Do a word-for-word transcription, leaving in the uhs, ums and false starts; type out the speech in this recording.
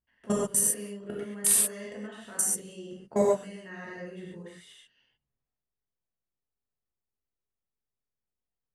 Quando você tem um grupo mais seleto, é mais fácil de coordenar ali os gostos.